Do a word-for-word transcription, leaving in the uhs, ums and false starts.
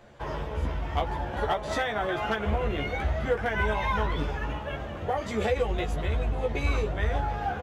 Out, out the chain out here is pandemonium. Pure pandemonium. Why would you hate on this, man? We do it big, man.